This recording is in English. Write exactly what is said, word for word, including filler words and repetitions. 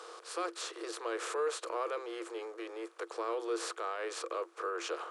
Such is my first autumn evening beneath the cloudless skies of Persia.